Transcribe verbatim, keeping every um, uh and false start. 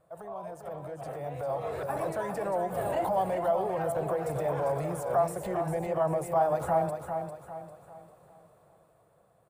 Everyone has been good to Danville. Attorney General Kwame Raoul has been great to Danville. He's prosecuted many of our most violent crimes.